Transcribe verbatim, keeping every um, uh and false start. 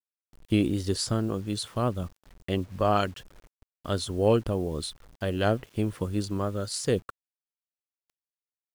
He is the son of his father, and bad as Walter was, I loved him for his mother's sake.